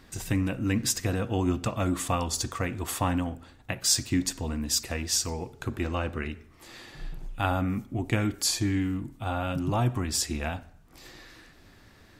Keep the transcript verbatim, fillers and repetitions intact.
the thing that links together all your .o files to create your final executable in this case, or it could be a library. Um, we'll go to uh, libraries here.